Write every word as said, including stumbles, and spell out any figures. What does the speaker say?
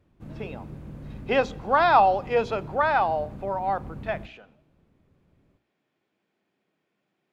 Tim. His growl is a growl for our protection.